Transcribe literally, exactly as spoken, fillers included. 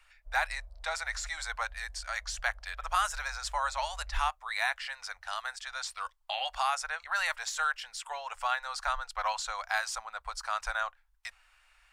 That, it doesn't excuse it, but it's expected. But the positive is, as far as all the top reactions and comments to this, they're all positive. You really have to search and scroll to find those comments, but also, as someone that puts content out,